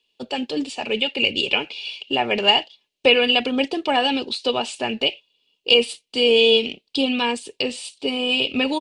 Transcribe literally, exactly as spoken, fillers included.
tanto el desarrollo que le dieron, la verdad, pero en la primera temporada me gustó bastante. Este, ¿quién más? Este, me gusta